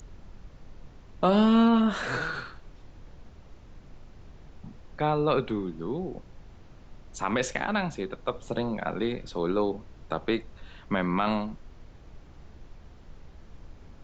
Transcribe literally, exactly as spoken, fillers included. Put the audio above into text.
Ah, kalau dulu sampai sekarang sih tetap sering kali solo. Tapi memang